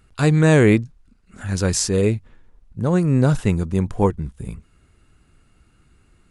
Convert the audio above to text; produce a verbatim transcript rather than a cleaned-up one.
I married, as I say, knowing nothing of the important thing.